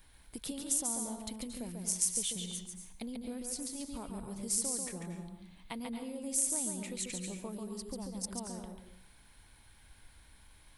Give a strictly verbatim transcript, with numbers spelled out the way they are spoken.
The king saw enough to confirm his suspicions, and he burst into the apartment with his sword drawn, and had nearly slain Tristram before he was put on his guard.